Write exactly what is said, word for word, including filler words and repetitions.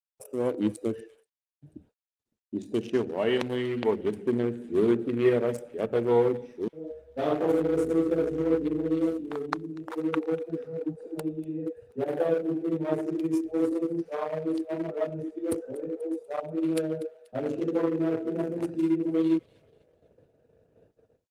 истощеваемый божественностью Тебе распятого чуда.